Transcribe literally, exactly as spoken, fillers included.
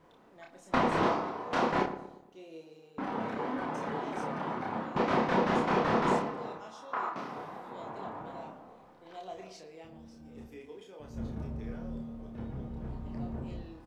una presentación que el cinco de mayo de la primera ladrillo, digamos. ¿El fideicomiso de Avanzar ya está integrado?